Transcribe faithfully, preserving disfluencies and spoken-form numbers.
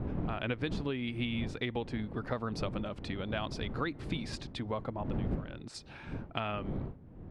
Uh, and eventually he's able to recover himself enough to announce a great feast to welcome all the new friends. Um,